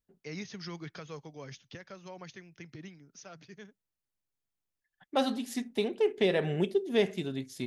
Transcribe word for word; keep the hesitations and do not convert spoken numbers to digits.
É esse o jogo casual que eu gosto, que é casual, mas tem um temperinho, sabe? Mas o Dixit tem um tempero, é muito divertido o Dixit.